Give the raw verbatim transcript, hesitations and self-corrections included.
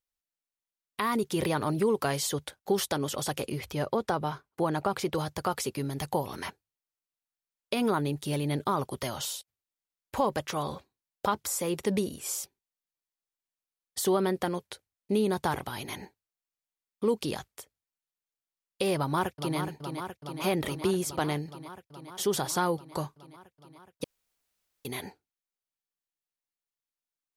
Äänikirjan on julkaissut kustannusosakeyhtiö Otava vuonna kaksituhattakaksikymmentäkolme. Englanninkielinen alkuteos. Paw Patrol, Pup Save the Bees. Suomentanut Niina Tarvainen. Lukijat. Eeva Markkinen, Henri Piispanen, Susa Saukko ja